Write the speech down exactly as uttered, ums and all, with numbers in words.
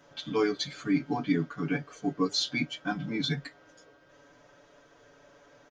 Loyalty-free audio codec for both speech and music.